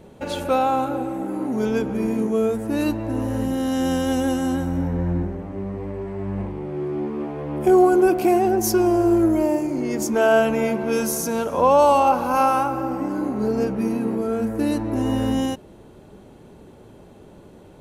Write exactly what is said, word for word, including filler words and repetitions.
Far, will it be worth it then? And when the cancer rate's ninety percent or higher, will it be worth it then?